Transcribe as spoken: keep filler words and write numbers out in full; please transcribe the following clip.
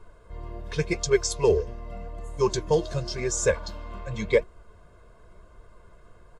Click it to explore. Your default country is set, and you get